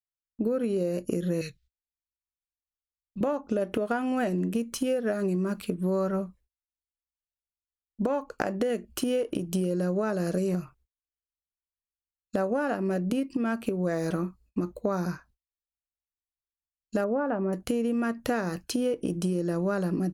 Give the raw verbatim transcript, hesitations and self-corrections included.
gurye irek. Bok latuke angwen gitye rangi ma kiburu. Bok adek tye i dye lawala aryo. Lawala madit ma kiwero makwar. Lawala matidi matar tye i dye lawala